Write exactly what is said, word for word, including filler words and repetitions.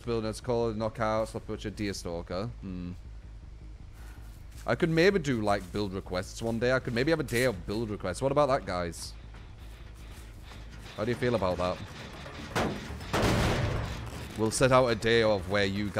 building it's called knockout slot butcher deerstalker. Hmm. I could maybe do like build requests one day. I could maybe have a day of build requests. What about that, guys? How do you feel about that? We'll set out a day of where you